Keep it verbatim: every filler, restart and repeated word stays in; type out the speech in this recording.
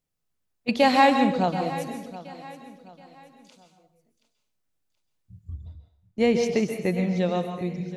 Peki her gün kavga etsek? Ya işte istediğim cevap buydu.